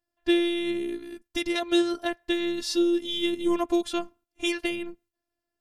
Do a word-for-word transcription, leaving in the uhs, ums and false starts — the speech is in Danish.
det, det der med at uh, sidde i, i underbukser hele dagen.